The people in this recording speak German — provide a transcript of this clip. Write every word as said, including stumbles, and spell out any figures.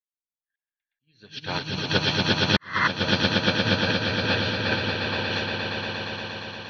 Diese Staaten